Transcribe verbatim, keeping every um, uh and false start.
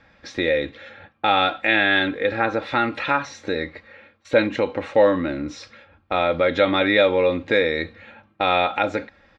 sixty-eight, uh, and it has a fantastic central performance uh, by Gianmaria Volonté uh, as a